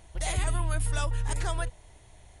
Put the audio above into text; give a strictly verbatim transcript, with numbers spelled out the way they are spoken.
That heroin flow, I come with